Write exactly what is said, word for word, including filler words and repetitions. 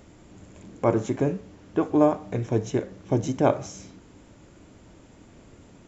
Butter Chicken Dhokla and Fajitas